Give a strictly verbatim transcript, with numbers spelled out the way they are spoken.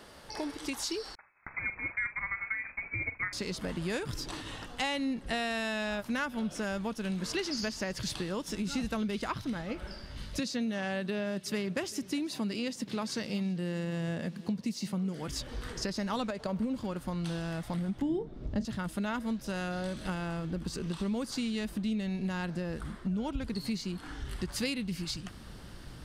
competitie. Ze is bij de jeugd. En uh, vanavond uh, wordt er een beslissingswedstrijd gespeeld. Je ziet het al een beetje achter mij. Tussen uh, de twee beste teams van de eerste klasse in de uh, competitie van Noord. Zij zijn allebei kampioen geworden van, de, van hun pool. En ze gaan vanavond uh, uh, de, de promotie uh, verdienen naar de noordelijke divisie, de tweede divisie.